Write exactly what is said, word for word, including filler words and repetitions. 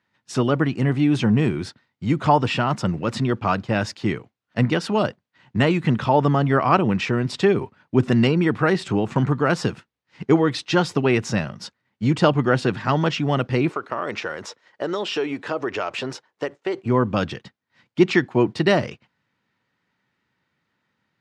Celebrity interviews or news, you call the shots on what's in your podcast queue. And guess what? Now you can call them on your auto insurance too with the Name Your Price tool from Progressive. It works just the way it sounds. You tell Progressive how much you want to pay for car insurance, and they'll show you coverage options that fit your budget. Get your quote today.